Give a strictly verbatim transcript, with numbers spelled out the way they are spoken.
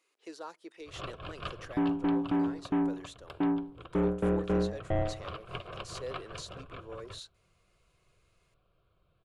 His occupation at length attracted the roving eyes of Featherstone, who pulled forth his head from his hammock and said in a sleepy voice,